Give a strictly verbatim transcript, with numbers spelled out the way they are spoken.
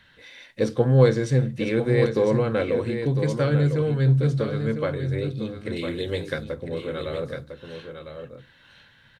Es como ese Es sentir como de ese todo lo sentir de analógico que todo lo estaba en ese analógico momento, que estaba entonces en me ese parece momento, entonces me increíble y me parece encanta cómo suena, increíble y la me verdad. encanta cómo suena la verdad.